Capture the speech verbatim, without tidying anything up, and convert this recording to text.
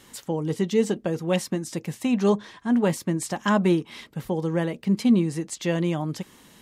Four liturgies at both Westminster Cathedral and Westminster Abbey before the relic continues its journey on to